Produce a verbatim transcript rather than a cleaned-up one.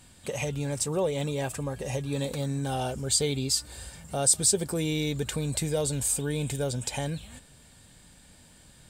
head units, or really any aftermarket head unit in uh, Mercedes, uh, specifically between two thousand three and two thousand ten.